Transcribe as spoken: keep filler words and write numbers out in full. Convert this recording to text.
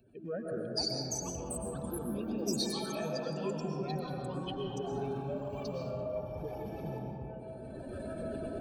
records.